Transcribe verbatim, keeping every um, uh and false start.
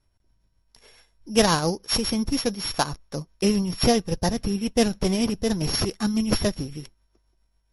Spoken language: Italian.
Grau si sentì soddisfatto e iniziò i preparativi per ottenere i permessi amministrativi.